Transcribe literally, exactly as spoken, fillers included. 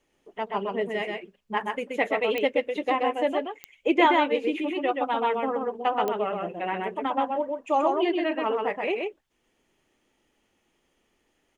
এটা ভালো হয়ে যায়, নাচতে ইচ্ছা করে, এই টাইপের কিছু গান আছে না, এটা আমি বেশি শুনি যখন আমার ধরো মুডটা ভালো করার দরকার। আর যখন আমার মুড চরম লেভেলে ভালো থাকে